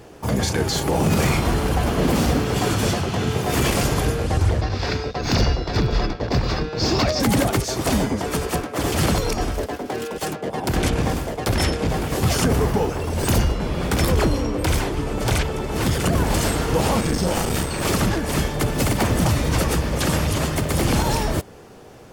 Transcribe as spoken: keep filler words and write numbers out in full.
Instead, spawn me. Slice and dice! Silver bullet! The hunt is on!